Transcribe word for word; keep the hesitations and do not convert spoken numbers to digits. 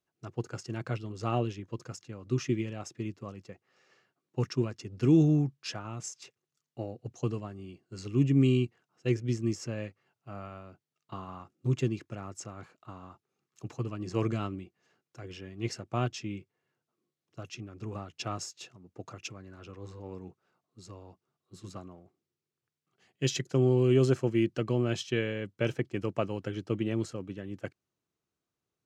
na podcaste Na každom záleží, podcaste o duši, viere a spiritualite. Počúvate druhú časť o obchodovaní s ľuďmi, sex biznise a nútených prácach a obchodovaní s orgánmi. Takže nech sa páči, začína druhá časť alebo pokračovanie nášho rozhovoru so Zuzanou. Ešte k tomu Jozefovi, tak on ešte perfektne dopadol, takže to by nemuselo byť ani tak